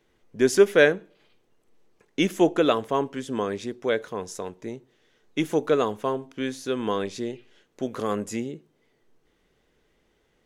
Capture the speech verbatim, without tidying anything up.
De ce fait, il faut que l'enfant puisse manger pour être en santé. Il faut que l'enfant puisse manger pour grandir.